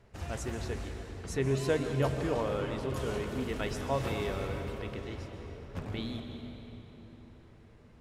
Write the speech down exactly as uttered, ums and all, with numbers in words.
Ah, c'est le seul. C'est le seul healer pur. Euh, les autres, euh, lui, il est Maelstrom et euh, P K T X. Mais il...